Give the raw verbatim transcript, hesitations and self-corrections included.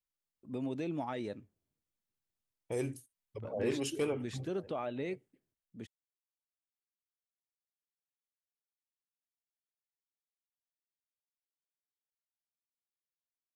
بموديل معين. حلو. طب ما ايه بيشت- المشكله في بيشترطوا عليك